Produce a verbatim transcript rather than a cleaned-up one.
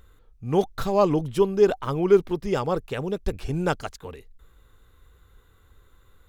নখ খাওয়া লোকজনদের আঙুলের প্রতি আমার কেমন একটা ঘেন্না কাজ করে।